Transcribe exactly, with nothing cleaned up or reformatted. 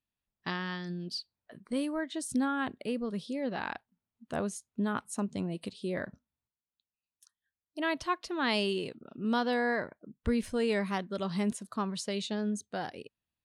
And they were just not able to hear that. That was not something they could hear. You know, I talked to my mother briefly or had little hints of conversations, but